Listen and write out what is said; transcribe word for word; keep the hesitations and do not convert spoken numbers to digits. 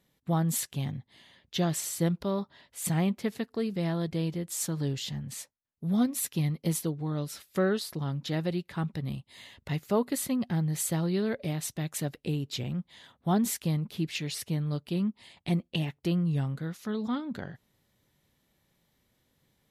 OneSkin. Just simple, scientifically validated solutions. OneSkin is the world's first longevity company. By focusing on the cellular aspects of aging, OneSkin keeps your skin looking and acting younger for longer.